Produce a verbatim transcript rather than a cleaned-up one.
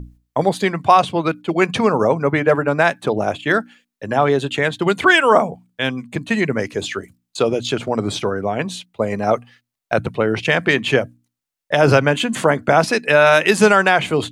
Almost seemed impossible to, to win two in a row. Nobody had ever done that until last year. And now he has a chance to win three in a row and continue to make history. So that's just one of the storylines playing out at the Players' Championship. As I mentioned, Frank Bassett uh, is in our Nashville